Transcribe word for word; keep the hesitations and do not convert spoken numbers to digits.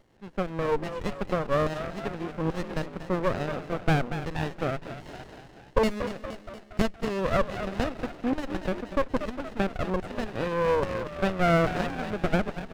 som øh, vi eftergår, og vi kan lige på hovedet, hvordan det foregår, og så bare med den her historie. Øhm, at øh, og normalt så kunne man så få på embedsmand, og man simpelthen øh, bringer vandene med berettet